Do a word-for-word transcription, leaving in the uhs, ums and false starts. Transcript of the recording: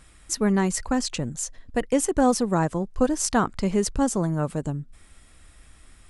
These were nice questions, but Isabel's arrival put a stop to his puzzling over them.